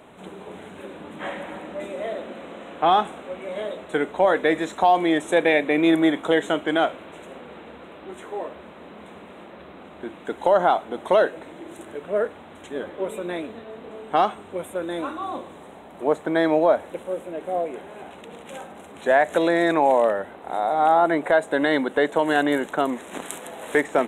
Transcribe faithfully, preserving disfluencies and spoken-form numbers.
Where you headed? Huh? Where you headed? To the court. They just called me and said that they needed me to clear something up. Which court? The, the courthouse. The clerk. The clerk? Yeah. What's the name? Huh? What's the name? What's the name of what? The person that called you. Jacqueline or... I didn't catch their name, but they told me I needed to come fix something.